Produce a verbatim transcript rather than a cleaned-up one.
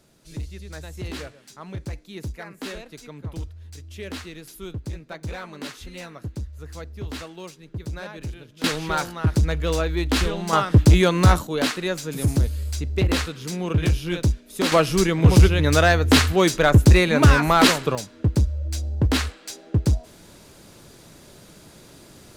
летит на север, а мы такие с концертиком тут. Черти рисуют пентаграммы на членах. Захватил заложники в набережных Челнах. На голове челма, ее нахуй отрезали мы. Теперь этот жмур лежит, все в ажуре, мужик. Мне нравится твой простреленный мастром.